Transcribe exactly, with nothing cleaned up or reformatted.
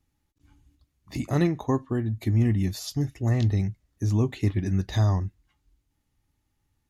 The unincorporated community of Smith Landing is located in the town.